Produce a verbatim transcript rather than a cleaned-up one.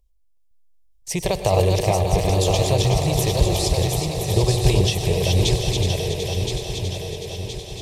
Si trattava del campo della società gentilizia etrusca, dove il principe era